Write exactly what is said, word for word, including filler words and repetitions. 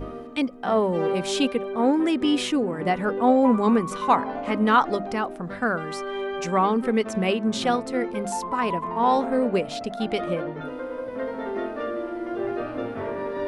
And oh, if she could only be sure that her own woman's heart had not looked out from hers, drawn from its maiden shelter in spite of all her wish to keep it hidden.